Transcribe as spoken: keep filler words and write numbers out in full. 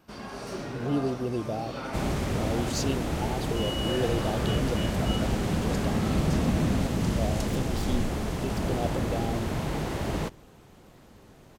really, really bad. Uh, we've seen in the past where we have really bad games and they come back and just dominate. Uh, I think the Heat, it's been up and down.